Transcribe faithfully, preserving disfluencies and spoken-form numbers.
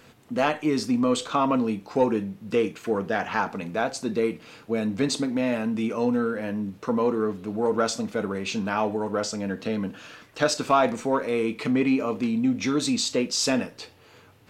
That is the most commonly quoted date for that happening. That's the date when Vince McMahon, the owner and promoter of the World Wrestling Federation, now World Wrestling Entertainment, testified before a committee of the New Jersey State Senate